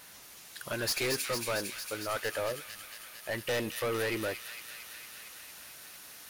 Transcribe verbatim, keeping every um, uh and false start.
On a scale from one for not at all and ten for very much.